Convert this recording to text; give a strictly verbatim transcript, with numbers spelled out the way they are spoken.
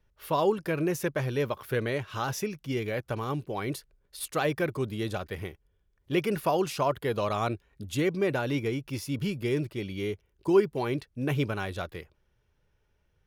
Foul کرنے سے پہلے وقفے میں حاصل کیے گئے تمام پوائنٹس اسٹرائیکر کو دیے جاتے ہیں، لیکن فاؤل شاٹ کے دوران جیب میں ڈالی گئی کسی بھی گیند کے لیے کوئی پوائنٹ نہیں بنائے جاتے۔